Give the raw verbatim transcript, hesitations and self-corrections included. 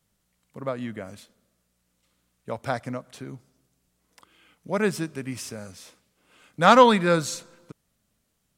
What about you guys? Y'all packing up too? What is it that he says? Not only does